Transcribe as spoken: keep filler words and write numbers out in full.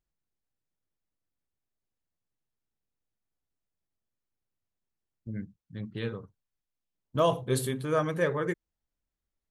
Mm, entiendo. No, estoy totalmente de acuerdo.